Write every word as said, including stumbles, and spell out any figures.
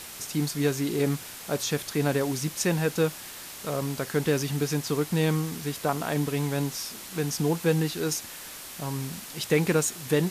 Teams, wie er sie eben als Cheftrainer der U siebzehn hätte. Ähm, da könnte er sich ein bisschen zurücknehmen, sich dann einbringen, wenn es notwendig ist. Ähm, ich denke, dass wenn